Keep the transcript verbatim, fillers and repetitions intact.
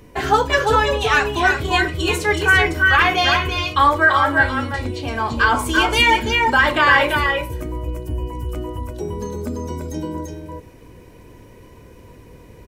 I hope you'll join me at four p m Eastern Time Friday over on my YouTube channel. I'll see you there. Bye guys.